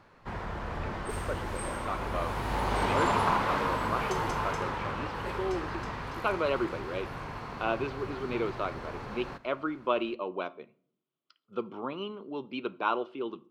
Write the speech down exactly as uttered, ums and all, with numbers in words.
Especially when we're talking about Americans, we're talking about Russians, we're talking about Chinese people, we're talking about everybody, right? Uh, this, is what, this is what NATO is talking about. It's make everybody a weapon. The brain will be the battlefield of